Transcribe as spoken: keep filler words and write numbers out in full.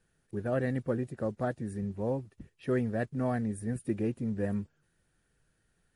without any political parties involved, showing that no one is instigating them